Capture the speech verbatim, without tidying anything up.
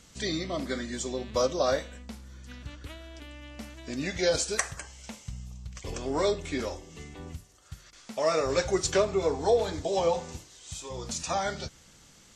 steam, I'm going to use a little Bud Light. And you guessed it, a little roadkill. Alright, our liquid's come to a rolling boil, so it's time to